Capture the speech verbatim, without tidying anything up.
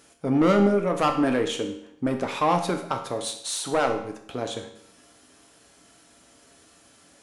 A murmur of admiration made the heart of Athos swell with pleasure.